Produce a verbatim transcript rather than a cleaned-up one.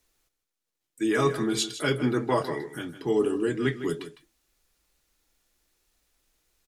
The alchemist opened a bottle and poured a red liquid.